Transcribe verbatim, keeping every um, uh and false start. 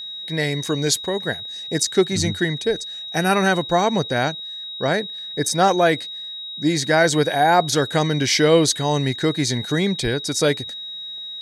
name from this program. It's Cookies mm-hmm. and Cream Tits. And I don't have a problem with that, right? It's not like these guys with abs are coming to shows calling me Cookies and Cream Tits. It's like,